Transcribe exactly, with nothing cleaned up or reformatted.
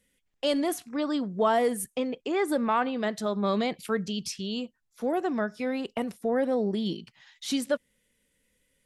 And this really was and is a monumental moment for D T, for the Mercury, and for the league. She's the